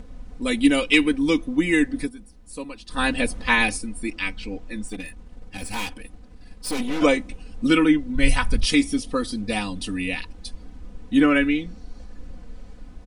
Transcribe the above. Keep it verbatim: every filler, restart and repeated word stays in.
Like, you know, it would look weird because it's so much time has passed since the actual incident has happened. So you, like, literally may have to chase this person down to react. You know what I mean?